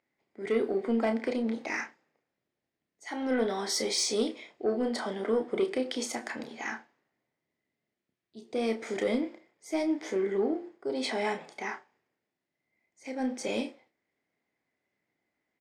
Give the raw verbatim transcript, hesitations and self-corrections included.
물을 오 분간 끓입니다. 찬물로 넣었을 시 오 분 전후로 물이 끓기 시작합니다. 이때 불은 센 불로 끓이셔야 합니다. 세 번째,